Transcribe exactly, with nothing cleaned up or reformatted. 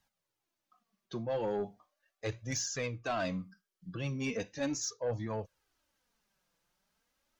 Tomorrow, at this same time, bring me a tenth of your